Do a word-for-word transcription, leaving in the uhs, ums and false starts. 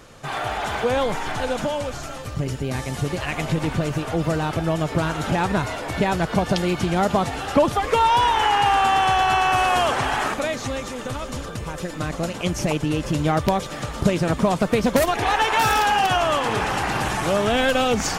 Well, and the ball was... Plays it to Akintunde. Akintunde plays the overlapping run of Brandon Kavanagh. Kavanagh cuts on the eighteen yard box. Goes for goal! Patrick McElhinney inside the eighteen yard box. Plays it across the face of goal. McElhinney goal! Well, there it is.